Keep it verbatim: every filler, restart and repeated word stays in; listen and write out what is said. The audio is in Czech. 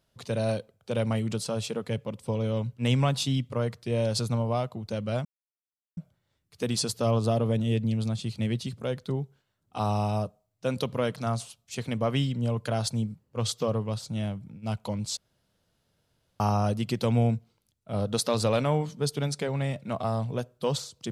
které, které mají už docela široké portfolio. Nejmladší projekt je Seznamová Q T B, který se stal zároveň jedním z našich největších projektů. A tento projekt nás všechny baví, měl krásný prostor vlastně na konci. A díky tomu dostal zelenou ve Studentské unii. No a letos při